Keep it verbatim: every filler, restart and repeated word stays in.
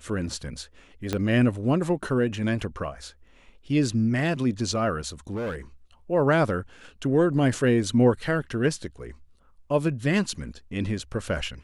for instance, is a man of wonderful courage and enterprise. He is madly desirous of glory, or rather, to word my phrase more characteristically, of advancement in his profession.